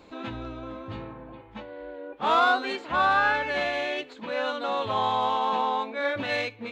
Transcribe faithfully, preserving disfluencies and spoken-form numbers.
All these heartaches will no longer make me